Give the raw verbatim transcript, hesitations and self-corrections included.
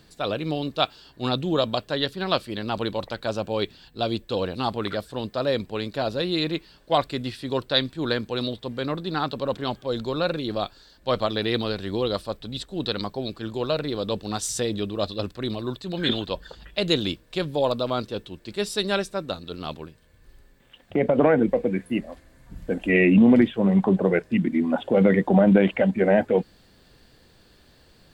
sta la rimonta, una dura battaglia fino alla fine, Napoli porta a casa poi la vittoria. Napoli che affronta l'Empoli in casa ieri, qualche difficoltà in più, l'Empoli molto ben ordinato, però prima o poi il gol arriva, poi parleremo del rigore che ha fatto discutere, ma comunque il gol arriva dopo un assedio durato dal primo all'ultimo minuto ed è lì che vola davanti a tutti. Che segnale sta dando il Napoli? Che è padrone del proprio destino, perché i numeri sono incontrovertibili, una squadra che comanda il campionato